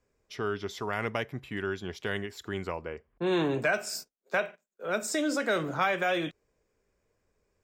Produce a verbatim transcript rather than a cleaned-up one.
You're surrounded by computers and you're staring at screens all day. Hmm, that's that. That seems like a high value.